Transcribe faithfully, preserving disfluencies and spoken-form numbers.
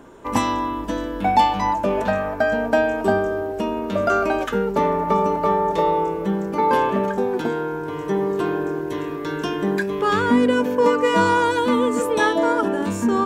Bei der Vogel